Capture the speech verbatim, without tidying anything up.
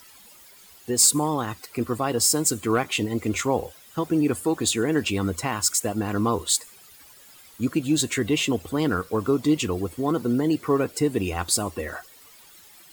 This small act can provide a sense of direction and control, helping you to focus your energy on the tasks that matter most. You could use a traditional planner or go digital with one of the many productivity apps out there.